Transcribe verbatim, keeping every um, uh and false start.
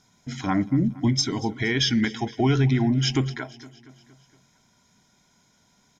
Franken und zur europäischen Metropolregion Stuttgart.